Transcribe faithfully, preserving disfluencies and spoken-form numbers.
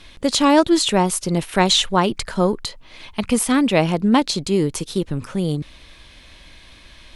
The child was dressed in a fresh white coat, and Cassandra had much ado to keep him clean.